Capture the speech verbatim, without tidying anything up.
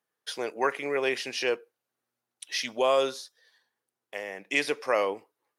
excellent working relationship. She was and is a pro.